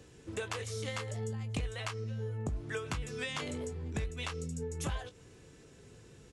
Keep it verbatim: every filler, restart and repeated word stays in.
The good shit, like it, like blow me away, make me try to